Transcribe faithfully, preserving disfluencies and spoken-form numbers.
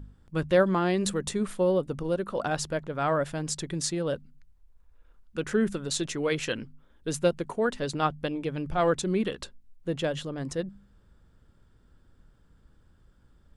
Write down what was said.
But their minds were too full of the political aspect of our offense to conceal it. The truth of the situation is that the court has not been given power to meet it, the judge lamented.